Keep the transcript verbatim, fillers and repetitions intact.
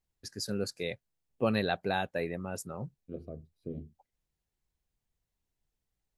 que son los que ponen la plata y demás, ¿no? Exacto, sí.